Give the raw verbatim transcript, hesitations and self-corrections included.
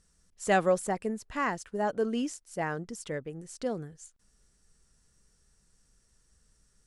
Several seconds passed without the least sound disturbing the stillness.